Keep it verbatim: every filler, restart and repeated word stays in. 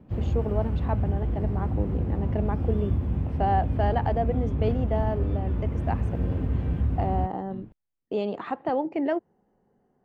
في الشغل وانا مش حابه ان انا اتكلم معاه كل يعني انا اتكلم معاه كل ليه فلا ده بالنسبه لي ده التكست احسن يعني يعني حتى ممكن لو